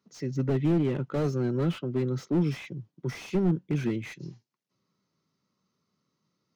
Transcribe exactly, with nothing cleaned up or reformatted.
за доверие, оказанное нашим военнослужащим, мужчинам и женщинам.